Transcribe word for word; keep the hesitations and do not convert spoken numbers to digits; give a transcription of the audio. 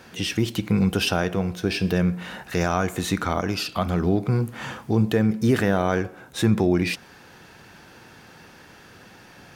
die wichtigen Unterscheidungen zwischen dem real-physikalisch-analogen und dem irreal-symbolisch.